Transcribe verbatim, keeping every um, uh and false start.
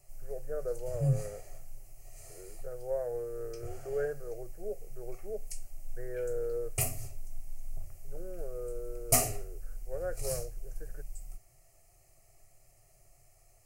toujours bien d'avoir euh, d'avoir euh, l'O M retour, de retour, mais euh, sinon, euh, voilà quoi, on, on sait ce que